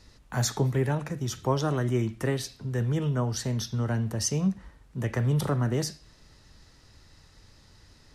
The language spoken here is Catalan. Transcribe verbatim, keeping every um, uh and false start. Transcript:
Es complirà el que disposa la Llei tres de mil nou-cents noranta-cinc de camins ramaders